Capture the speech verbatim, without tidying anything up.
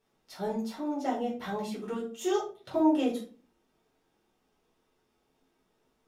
전 청장의 방식으로 쭉 통계해 줘.